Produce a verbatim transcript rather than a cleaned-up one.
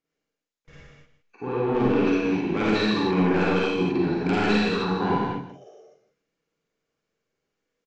Fue uno de los principales conglomerados multinacionales de Hong Kong.